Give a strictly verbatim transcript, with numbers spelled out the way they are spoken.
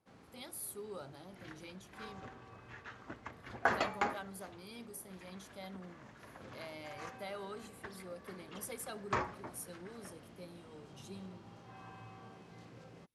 Tem a sua, né? Tem gente que quer encontrar nos amigos, tem gente que é no... É, até hoje fiz o, aquele... Não sei se é o grupo que você usa, que tem o Jim...